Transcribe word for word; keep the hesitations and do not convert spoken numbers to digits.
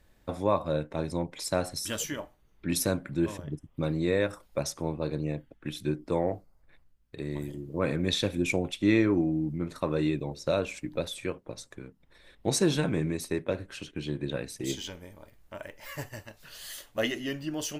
voir, euh, par exemple, ça, ça Bien serait sûr. plus simple de le Ouais, faire ouais. de cette manière parce qu'on va gagner un peu plus de temps. Et Ouais. ouais, mes chefs de chantier ou même travailler dans ça, je suis pas sûr parce que on sait jamais, mais c'est pas quelque chose que j'ai déjà On essayé. sait jamais, ouais. Ouais. Bah, il y, a il y a une dimension